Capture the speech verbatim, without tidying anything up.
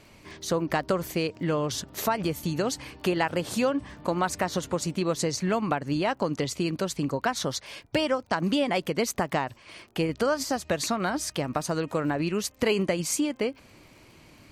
Son catorce los fallecidos, que la región con más casos positivos es Lombardía, con trescientos cinco casos. Pero también hay que destacar que de todas esas personas que han pasado el coronavirus, treinta y siete